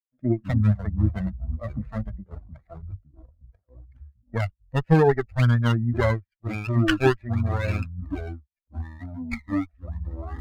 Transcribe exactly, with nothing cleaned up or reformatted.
you come back like moving up in front of you, in front of you. Yeah, that's a really good point. I know you guys were forging more.